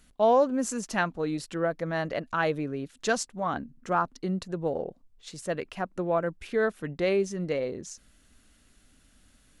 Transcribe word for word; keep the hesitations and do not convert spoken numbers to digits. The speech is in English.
Old Missus Temple used to recommend an ivy leaf, just one, dropped into the bowl. She said it kept the water pure for days and days.